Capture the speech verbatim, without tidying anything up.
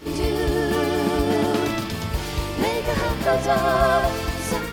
Make a heart go dark.